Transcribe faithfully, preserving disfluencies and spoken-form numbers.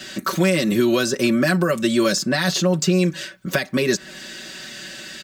Quinn, who was a member of the U S national team, in fact, made his